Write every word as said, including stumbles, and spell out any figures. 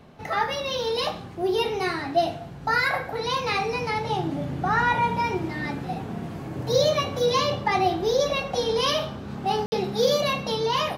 கவிதையிலே உயிர்நாதே, பாருக்குள்ளே நல்ல நாடு என்று பாரத நாடு. தீரத்திலே படை வீரத்திலே நெஞ்சில் ஈரத்திலே